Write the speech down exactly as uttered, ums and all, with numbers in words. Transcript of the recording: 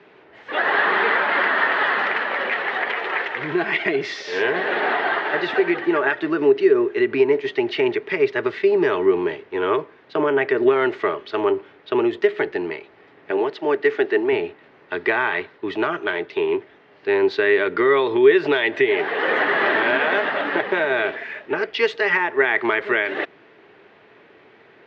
Nice. Yeah? I just figured, you know, after living with you, it'd be an interesting change of pace to have a female roommate, you know? Someone I could learn from, someone, someone who's different than me. And what's more different than me? A guy who's not nineteen than, say, a girl who is nineteen. Uh, not just a hat rack, my friend.